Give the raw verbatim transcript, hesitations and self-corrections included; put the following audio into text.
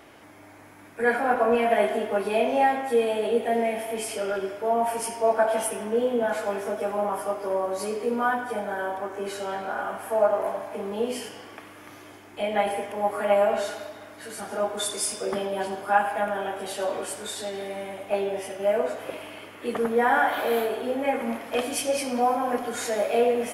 Προέρχομαι από μια εβραϊκή οικογένεια και ήταν φυσιολογικό, φυσικό κάποια στιγμή να ασχοληθώ κι εγώ με αυτό το ζήτημα και να αποτίσω ένα φόρο τιμής, ένα ηθικό χρέος στους ανθρώπους της οικογένειας μου που χάθηκαν, αλλά και σε όλους τους ε, Έλληνες Εβραίους. Η δουλειά ε, είναι, έχει σχέση μόνο με τους Έλληνες